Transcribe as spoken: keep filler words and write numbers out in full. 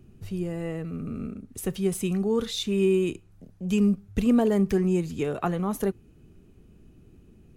fie, să fie singur și din primele întâlniri ale noastre